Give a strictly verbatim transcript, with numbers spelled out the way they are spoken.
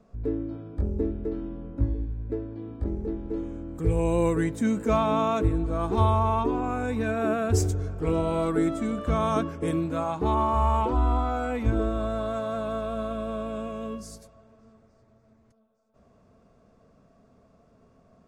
Glory to God in the highest. Glory to God in the highest.